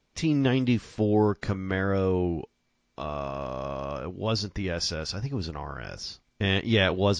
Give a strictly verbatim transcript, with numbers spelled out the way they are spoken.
nineteen ninety-four Camaro. Uh, it wasn't the S S. I think it was an R S. And yeah, it was.